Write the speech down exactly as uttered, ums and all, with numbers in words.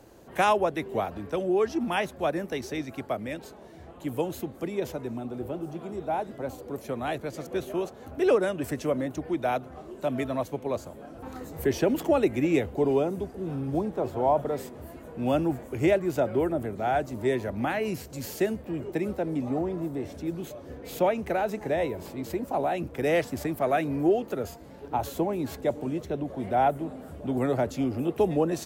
Cal adequado. Então hoje mais quarenta e seis equipamentos que vão suprir essa demanda, levando dignidade para esses profissionais, para essas pessoas, melhorando efetivamente o cuidado também da nossa população. Fechamos com alegria, coroando com muitas obras, um ano realizador, na verdade. Veja, mais de cento e trinta milhões investidos só em CRAS e CREAS, e sem falar em creche, sem falar em outras ações que a política do cuidado do governo Ratinho Júnior tomou nesse